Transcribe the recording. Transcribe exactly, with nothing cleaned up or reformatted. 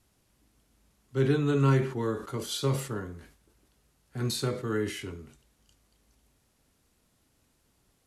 But in the night work of suffering and separation,